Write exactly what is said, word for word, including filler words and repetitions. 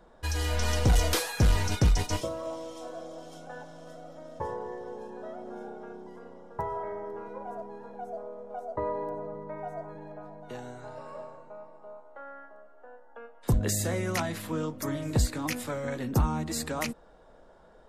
They say life will bring discomfort, and I discover